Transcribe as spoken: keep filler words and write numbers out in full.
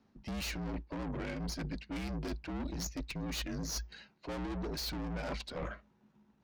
T-shirt programs between the two institutions followed soon after.